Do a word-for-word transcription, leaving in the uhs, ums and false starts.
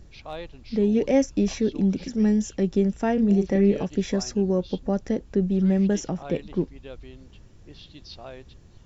The U S issued indictments against five military officials who were purported to be members of that group.